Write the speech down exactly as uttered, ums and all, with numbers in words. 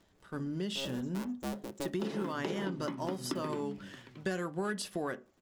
permission to be who I am, but also better words for it